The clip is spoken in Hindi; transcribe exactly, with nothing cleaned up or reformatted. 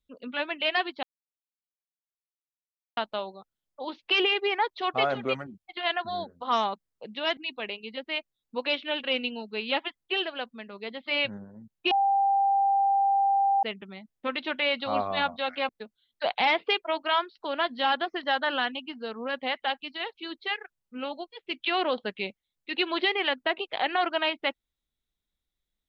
एम्प्लॉयमेंट देना भी चाहता होगा, तो उसके लिए भी है ना छोटे हाँ छोटे एम्प्लॉयमेंट। जो है ना वो, हम्म। हाँ, जो है नहीं पड़ेंगे। जैसे वोकेशनल ट्रेनिंग हो गई या फिर स्किल डेवलपमेंट हो गया, जैसे हम्म। परसेंट में छोटे छोटे जो हाँ उसमें हाँ आप हाँ। जाके आप, तो ऐसे प्रोग्राम्स को ना ज्यादा से ज्यादा लाने की जरूरत है, ताकि जो है फ्यूचर लोगों के सिक्योर हो सके। क्योंकि मुझे नहीं लगता कि अनऑर्गेनाइज